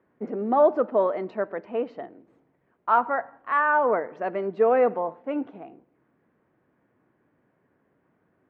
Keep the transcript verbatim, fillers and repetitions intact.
to multiple interpretations, offer hours of enjoyable thinking.